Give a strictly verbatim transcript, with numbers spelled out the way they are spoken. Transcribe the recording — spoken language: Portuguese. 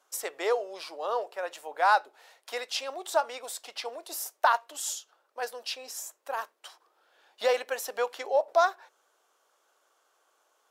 Percebeu o João, que era advogado, que ele tinha muitos amigos que tinham muito status, mas não tinha extrato. E aí ele percebeu que, opa,